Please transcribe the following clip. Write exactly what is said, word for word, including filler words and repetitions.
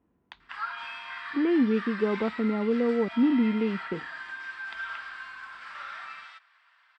Ilé-ìwé gíga Ọbáfẹ́mi Awólọ́wọ̀ nílùú Ilé-Ifẹ̀.